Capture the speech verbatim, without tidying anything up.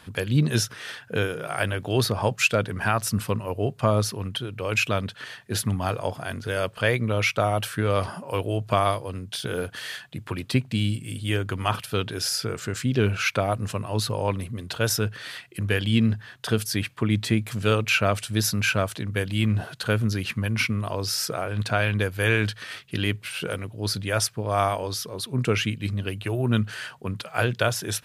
Berlin ist äh, eine große Hauptstadt im Herzen von Europas und äh, Deutschland ist nun mal auch ein sehr prägender Staat für Europa und äh, die Politik, die hier gemacht wird, ist äh, für viele Staaten von außerordentlichem Interesse. In Berlin trifft sich Politik, Wirtschaft, Wissenschaft. In Berlin treffen sich Menschen aus allen Teilen der Welt. Hier lebt eine große Diaspora aus, aus unterschiedlichen Regionen und all das ist